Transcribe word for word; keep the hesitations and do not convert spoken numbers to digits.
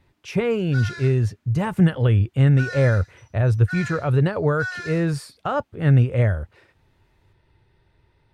Change is definitely in the air, as the future of the network is up in the air.